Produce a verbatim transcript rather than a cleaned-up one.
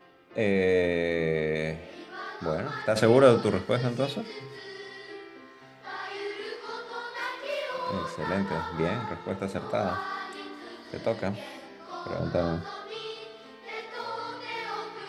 Eh, bueno, ¿estás seguro de tu respuesta entonces? Excelente, bien, respuesta acertada. Te toca. Pregúntame.